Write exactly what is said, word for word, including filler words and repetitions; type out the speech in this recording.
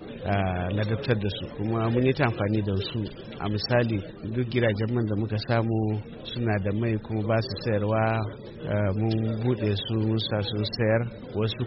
ladabtar da su, kuma mun yi ta amfani da su. A misali, duk gidajen man da muka samu suna da mai kuma ba su sayarwa, mun buɗe su mun sa sun sayar, wasu